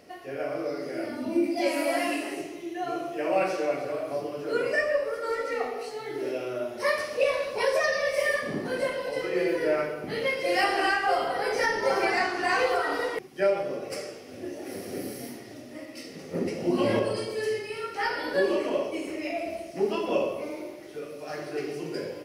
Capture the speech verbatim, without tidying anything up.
Kerem hadi Kerem. Yavaş yavaş yavaş. Dur bir dakika burada önce yapmışlardı. Ya. Hocam hocam. Hocam hocam. Otur yerinde. Kerem bravo. Hocam Kerem bravo. Gel bakalım. Buldun mu? Buldun mu? Buldun mu? Çok güzel uzun be.